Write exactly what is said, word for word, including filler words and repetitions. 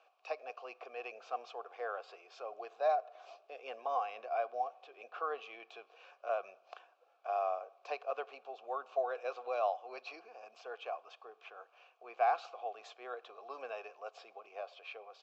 technically committing some sort of heresy. So with that in mind, I want to encourage you to um, uh, take other people's word for it as well, would you? And search out the Scripture. We've asked the Holy Spirit to illuminate it. Let's see what He has to show us.